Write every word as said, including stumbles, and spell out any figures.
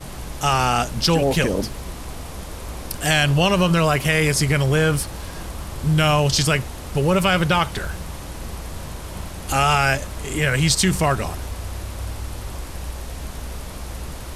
uh, Joel, Joel killed. killed. And one of them, they're like, hey, is he going to live? No. She's like, but what if I have a doctor? Uh, you know, he's too far gone.